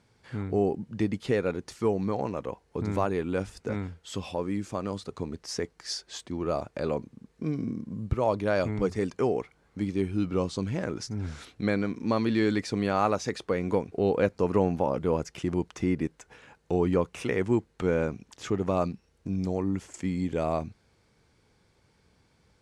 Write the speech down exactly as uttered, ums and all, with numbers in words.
mm. och dedikerade två månader åt mm. varje löfte mm. så har vi ju fan åstadkommit sex stora eller mm, bra grejer mm. på ett helt år. Vilket är hur bra som helst. Mm. Men man vill ju liksom göra alla sex på en gång. Och ett av dem var då att kliva upp tidigt. Och jag klev upp, eh, tror det var noll fyra